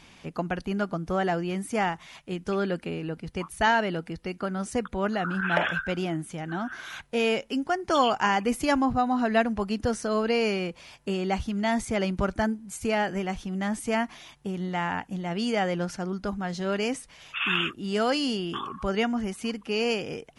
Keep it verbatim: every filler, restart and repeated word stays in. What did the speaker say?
eh, compartiendo con toda la audiencia eh, todo lo que lo que usted sabe, lo que usted conoce por la misma experiencia, ¿no? Eh, en cuanto a, decíamos, vamos a hablar un poquito sobre eh, la gimnasia, la importancia de la gimnasia en la en la vida de los adultos mayores, y, y hoy podríamos decir que